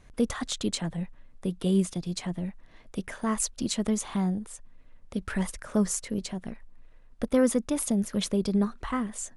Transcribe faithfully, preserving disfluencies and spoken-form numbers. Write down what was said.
They touched each other. They gazed at each other. They clasped each other's hands. They pressed close to each other. But there was a distance which they did not pass.